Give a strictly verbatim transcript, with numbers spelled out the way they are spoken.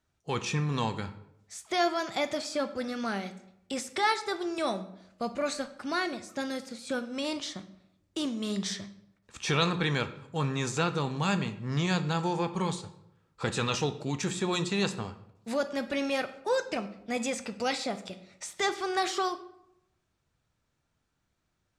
Очень много. Стефан это все понимает. И с каждым днем вопросов к маме становится все меньше и меньше. Вчера, например, он не задал маме ни одного вопроса, хотя нашел кучу всего интересного. Вот, например, утром на детской площадке Стефан нашел